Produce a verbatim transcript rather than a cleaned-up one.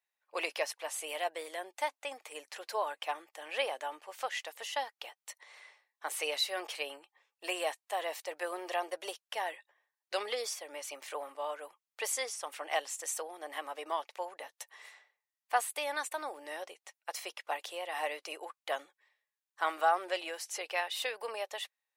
och lyckas placera bilen tätt intill trottoarkanten redan på första försöket. Han ser sig omkring, letar efter beundrande blickar. De lyser med sin frånvaro, precis som från äldste sonen hemma vid matbordet. Fast det är nästan onödigt att fick parkera här ute i orten. Han vann väl just cirka tjugo meters